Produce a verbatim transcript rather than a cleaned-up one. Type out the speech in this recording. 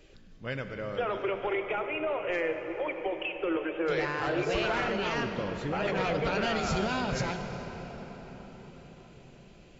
Bueno, pero... Claro, pero por el camino, eh, muy poquito es lo que se ve. Claro, si va en auto, si va en auto, si vas...